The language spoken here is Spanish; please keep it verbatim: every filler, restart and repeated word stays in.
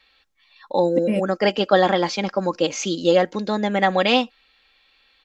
O u- Sí, uno cree que con las relaciones como que sí, llegué al punto donde me enamoré,